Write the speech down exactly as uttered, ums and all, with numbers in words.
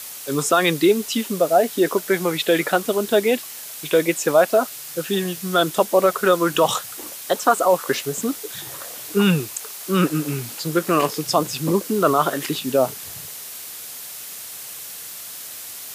Ich muss sagen, in dem tiefen Bereich, hier guckt euch mal, wie steil die Kante runtergeht. Wie steil geht es hier weiter? Da fühle ich mich mit meinem Top-Water-Kühler wohl doch etwas aufgeschmissen. Mm, mm, mm, mm. Zum Glück nur noch so zwanzig Minuten, danach endlich wieder